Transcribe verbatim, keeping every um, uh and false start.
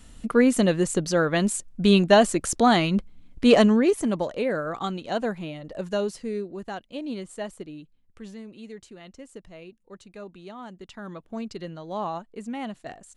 The reason of this observance being thus explained, the unreasonable error, on the other hand, of those who, without any necessity, presume either to anticipate or to go beyond the term appointed in the law is manifest.